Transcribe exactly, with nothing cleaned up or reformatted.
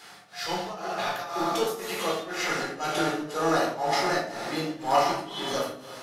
সোমবার ঢাকা উত্তর city corporation নির্বাচনী প্রচারণায় অংশ নেন বিএনপি মহাসচিব